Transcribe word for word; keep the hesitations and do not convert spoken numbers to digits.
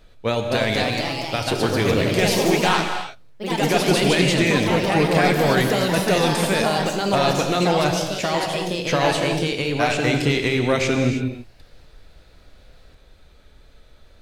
Well, well dang, dang it. it. That's, That's what we're doing. Guess what we got? We got, we got this wedged in to a category that doesn't fit. Uh, but nonetheless, uh, but nonetheless Charles, Charles, a K A Russian, a K A Russian.